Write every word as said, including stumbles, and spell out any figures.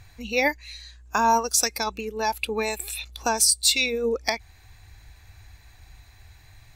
here. Uh, looks like I'll be left with plus two x